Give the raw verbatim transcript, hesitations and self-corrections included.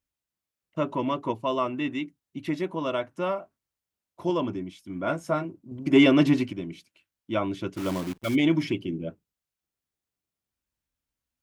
Taco mako falan dedik. İçecek olarak da kola mı demiştim ben. Sen bir de yanına caciki demiştik. Yanlış hatırlamadıysam. Menü bu şekilde.